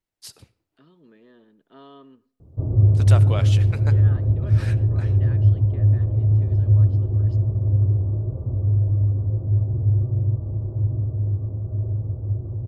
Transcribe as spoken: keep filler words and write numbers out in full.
Oh man, um, it's a tough question. Yeah, you know what I'm trying to actually get back into is I watched the first.